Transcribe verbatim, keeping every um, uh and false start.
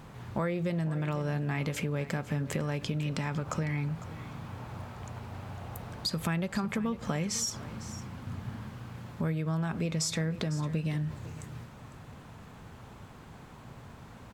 Or even in the middle of the night if you wake up and feel like you need to have a clearing. So find a comfortable place where you will not be disturbed, and we'll begin.